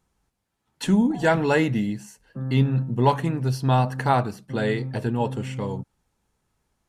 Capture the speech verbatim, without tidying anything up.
Two young ladies in blocking the smart car display at an auto show.